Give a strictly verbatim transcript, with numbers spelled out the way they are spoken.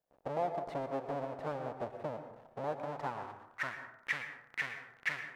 The multitude were beating time with their feet, marking time.